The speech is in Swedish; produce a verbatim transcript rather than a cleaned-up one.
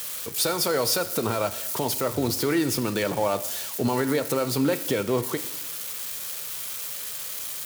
Sen så har jag sett den här konspirationsteorin som en del har, att om man vill veta vem som läcker, då skickar